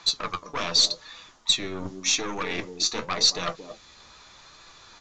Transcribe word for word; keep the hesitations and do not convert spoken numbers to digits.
a request to show a step-by-step